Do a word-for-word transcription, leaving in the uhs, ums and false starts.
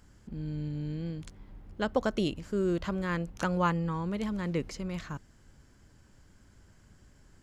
อืมแล้วปกติคือทำงานกลางวันเนาะไม่ได้ทำงานดึกใช่ไหมคะ